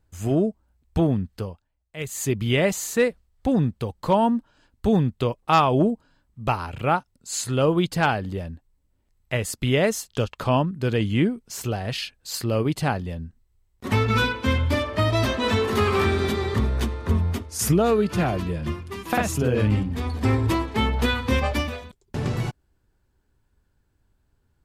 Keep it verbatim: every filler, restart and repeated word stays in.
w punto sbs punto com punto a u barra slow Italian sbs.com.au slash slow Italian. Slow Italian Fast Learning.